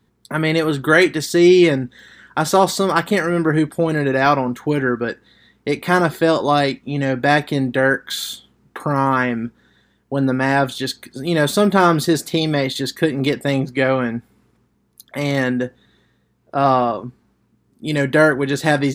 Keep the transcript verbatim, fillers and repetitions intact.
I mean, it was great to see, and I saw some, I can't remember who pointed it out on Twitter, but it kind of felt like, you know, back in Dirk's prime when the Mavs just, you know, sometimes his teammates just couldn't get things going. And, uh, you know, Dirk would just have these